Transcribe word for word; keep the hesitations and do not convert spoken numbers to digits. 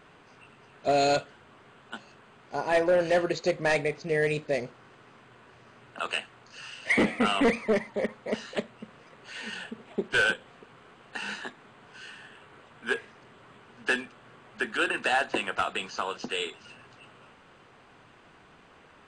Uh, I learned never to stick magnets near anything. Okay. Um, the, the the the good and bad thing about being solid state